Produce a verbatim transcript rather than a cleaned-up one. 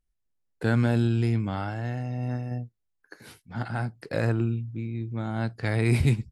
تملي معاك، معاك قلبي معاك عين.